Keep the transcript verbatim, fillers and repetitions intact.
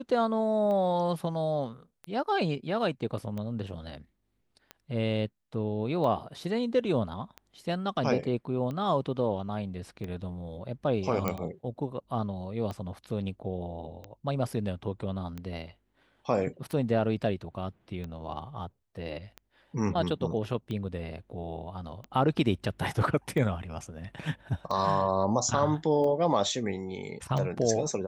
で、あのーその、野外、野外っていうか、その、なんでしょうね。えーっと、要は、自然に出るような、自然の中にはい。出ていくようなアウトドアはないんですけれども、やっぱり、あの、はいはいはい。奥が、あの、要はその普通にこう、まあ今住んでるの東京なんで、はい。普通に出歩いたりとかっていうのはあって、うん、うん、まあちょっとうん。こうショッピングで、こう、あの、歩きで行っちゃったりとかっていうのはありますね。ああ、まあ散あ、歩がまあ趣味にな散るんですけど、歩。それ